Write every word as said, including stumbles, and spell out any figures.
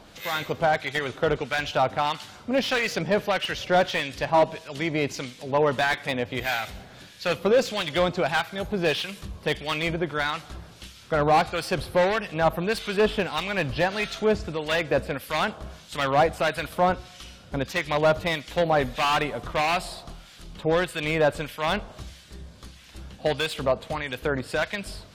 Brian Klepacka here with Critical Bench dot com. I'm going to show you some hip flexor stretching to help alleviate some lower back pain if you have. So for this one, you go into a half kneel position, take one knee to the ground. I'm going to rock those hips forward. And now from this position, I'm going to gently twist to the leg that's in front. So my right side's in front. I'm going to take my left hand, pull my body across towards the knee that's in front. Hold this for about twenty to thirty seconds.